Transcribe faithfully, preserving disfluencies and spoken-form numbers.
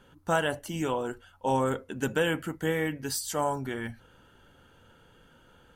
paratior, or the better prepared the stronger.